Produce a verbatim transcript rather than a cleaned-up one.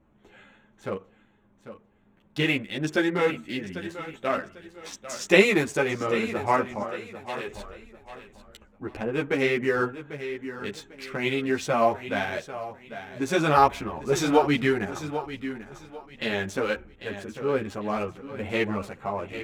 So, so getting into study mode is easy. Just start. Staying in study mode is the hard part. It's repetitive behavior. It's training yourself that this isn't optional. This is what we do now. This is what we do now. And so it, it's, it's really just a lot of behavioral psychology.